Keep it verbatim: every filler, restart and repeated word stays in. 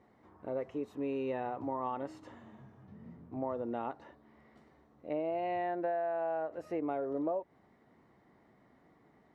Uh, that keeps me uh, more honest, more than not. And uh, let's see, my remote